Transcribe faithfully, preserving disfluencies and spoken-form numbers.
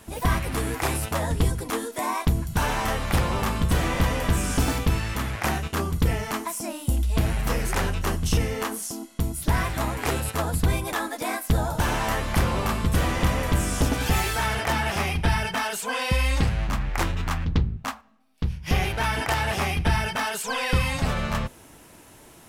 If I can do this, well, you can do that. I go dance. I go dance. I say you can. There's not the chance. Slide home, loose, go swinging on the dance floor. I go dance. Hey, bada, bada, hey, bada, bada, swing. Hey, bada, bada, hey, bada, bada, swing.